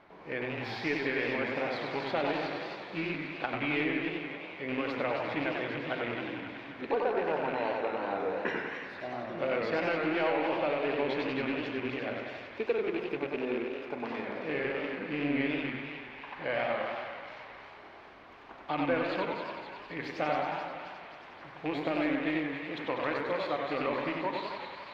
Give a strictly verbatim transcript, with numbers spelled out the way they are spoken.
en siete de nuestras sucursales y también en nuestra oficina principal en Lima. ¿Y cuántas de esas monedas van a haber? Uh, se han acuñado un total de doce millones de unidades. ¿Qué características va a tener esta moneda? Eh, en el eh, anverso está justamente estos restos arqueológicos